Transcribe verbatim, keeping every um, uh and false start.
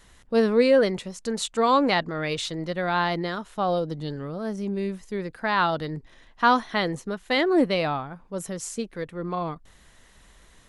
With real interest and strong admiration did her eye now follow the general as he moved through the crowd, and "How handsome a family they are," was her secret remark.